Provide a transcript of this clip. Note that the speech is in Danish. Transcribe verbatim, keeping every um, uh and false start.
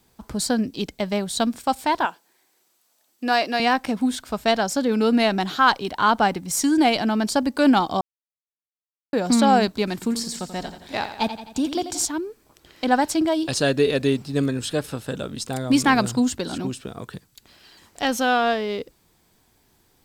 på sådan et erhverv som forfatter. Når, når jeg kan huske forfatter, så er det jo noget med, at man har et arbejde ved siden af, og når man så begynder at høre, så bliver man fuldtidsforfatter. Ja. Er det ikke lidt det samme? Eller hvad tænker I? Altså er det, er det de der manuskriptforfattere, vi snakker om? Vi snakker om skuespillere nu. Skuespillere, okay. Altså, øh,